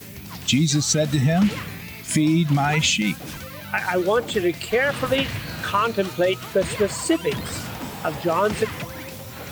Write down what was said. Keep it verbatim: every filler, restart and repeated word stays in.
Jesus said to him, "Feed my sheep." I, I want you to carefully contemplate the specifics of John's